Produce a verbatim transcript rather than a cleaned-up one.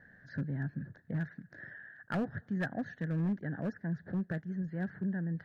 zu werfen. werfen. Auch diese Ausstellung nimmt ihren Ausgangspunkt bei diesem sehr fundamentalen